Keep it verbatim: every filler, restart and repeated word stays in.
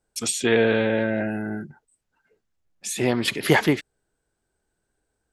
بس آه، بس هي مش ك- في في